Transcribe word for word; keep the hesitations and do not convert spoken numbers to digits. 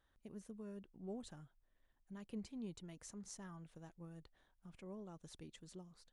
It was the word water, and I continued to make some sound for that word after all other speech was lost.